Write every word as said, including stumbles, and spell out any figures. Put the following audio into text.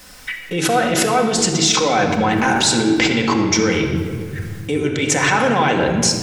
If I if I was to describe my absolute pinnacle dream, it would be to have an island